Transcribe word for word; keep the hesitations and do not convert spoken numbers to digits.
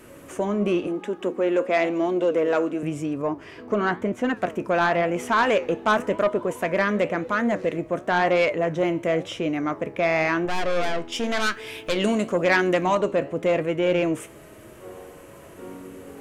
fondi in tutto quello che è il mondo dell'audiovisivo, con un'attenzione particolare alle sale, e parte proprio questa grande campagna per riportare la gente al cinema, perché andare al cinema è l'unico grande modo per poter vedere un film